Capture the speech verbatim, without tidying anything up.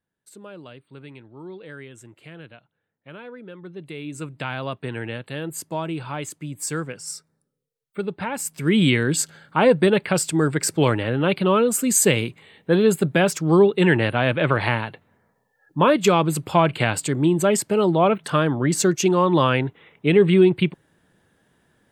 Most of my life living in rural areas in Canada, and I remember the days of dial-up internet and spotty high-speed service. For the past three years, I have been a customer of Xplornet, and I can honestly say that it is the best rural internet I have ever had. My job as a podcaster means I spend a lot of time researching online, interviewing people